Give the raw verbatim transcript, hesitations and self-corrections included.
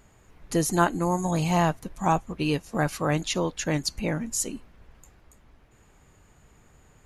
does not normally have the property of referential transparency.